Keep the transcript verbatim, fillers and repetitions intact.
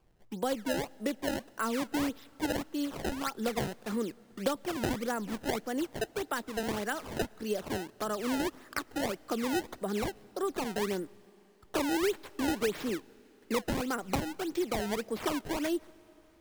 वैद्य विपिन आहुति तिरकी लगायतका हुन्। डाक्टर बुधराम भट्टराई पनि त्यही पार्टीमा रहेर सक्रिय छन्, तर उनले आफूलाई कम्युनिस्ट भन्न रुचाउँदैनन्। कम्युनिस्ट निर्देशी नेपालमा वामपन्थी दलहरूको संख्या नै